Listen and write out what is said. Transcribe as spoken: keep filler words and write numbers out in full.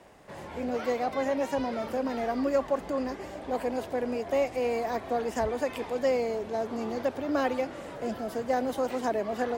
Y nos llega pues en este momento de manera muy oportuna, lo que nos permite eh, actualizar los equipos de las niñas de primaria. Entonces ya nosotros haremos el,